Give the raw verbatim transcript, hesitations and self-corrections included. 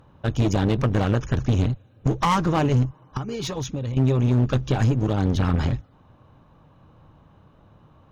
किए जाने पर दलालत करती हैं। वो आग वाले हैं, हमेशा उसमें रहेंगे और ये उनका क्या ही बुरा अंजाम है।